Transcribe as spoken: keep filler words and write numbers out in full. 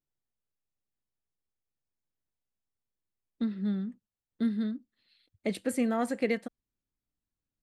Uhum, uhum. É tipo assim, nossa, eu queria tanto.